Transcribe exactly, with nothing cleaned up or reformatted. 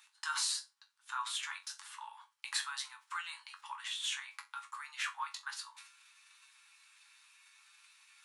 Dust fell straight to the floor, exposing a brilliantly polished streak of greenish-white metal.